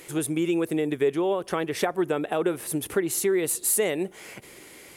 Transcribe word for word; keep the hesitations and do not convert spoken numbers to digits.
was meeting with an individual, trying to shepherd them out of some pretty serious sin.